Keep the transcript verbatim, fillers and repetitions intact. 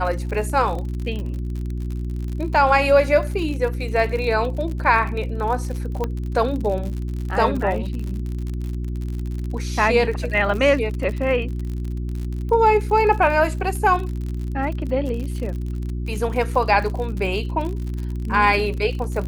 panela de pressão? Sim. Então, aí hoje eu fiz. Eu fiz agrião com carne. Nossa, ficou tão bom. Tão ah, bom. O tá cheiro de panela mesmo cheiro. Que você fez? Foi, foi na panela de pressão. Ai, que delícia. Fiz um refogado com bacon. Hum. Aí, bacon, cebola